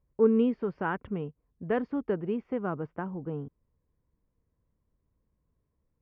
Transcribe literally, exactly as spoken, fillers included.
انیس سو ساٹھ میں درس و تدریس سے وابستہ ہو گئیں۔